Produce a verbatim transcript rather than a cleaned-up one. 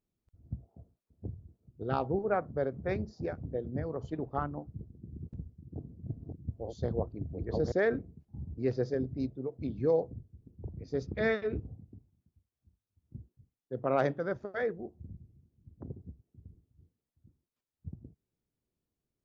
La dura advertencia del neurocirujano José Joaquín Puello. Ese es él y ese es el título. Y yo, ese es él. Que para la gente de Facebook,